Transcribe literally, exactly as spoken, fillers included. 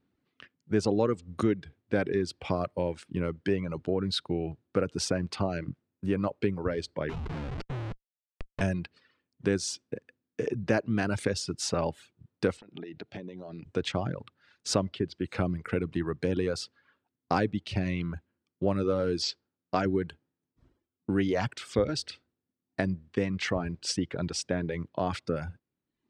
there's a lot of good that is part of, you know, being in a boarding school, but at the same time, you're not being raised by your parents. And there's that manifests itself differently depending on the child. Some kids become incredibly rebellious. I became one of those, I would react first and then try and seek understanding after.